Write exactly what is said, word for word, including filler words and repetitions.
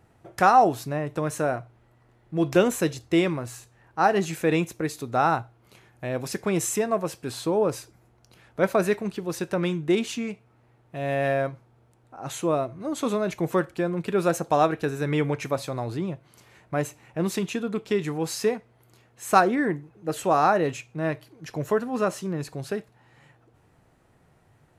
caos, né? Então essa mudança de temas, áreas diferentes para estudar, é, você conhecer novas pessoas, vai fazer com que você também deixe é, a sua, não a sua zona de conforto, porque eu não queria usar essa palavra que às vezes é meio motivacionalzinha, mas é no sentido do que? De você sair da sua área de, né, de conforto, eu vou usar assim nesse conceito,